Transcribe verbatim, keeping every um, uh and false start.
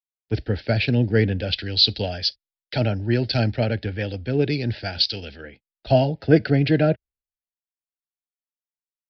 With professional-grade industrial supplies, count on real-time product availability and fast delivery. Call click Grainger dot com.